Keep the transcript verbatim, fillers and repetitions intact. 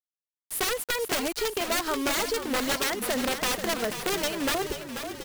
સંસ્થાન કહે છે કે હમણાં જ એક મૂલ્યવાન સંગ્રહપાત્ર વસ્તુને નોંધ